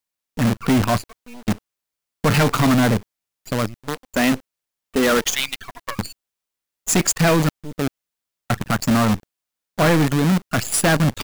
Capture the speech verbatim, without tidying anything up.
in the pre-hospital period. But how common are they? So as you were saying, they are extremely common. six thousand people have heart attacks in Ireland. Irish women are seven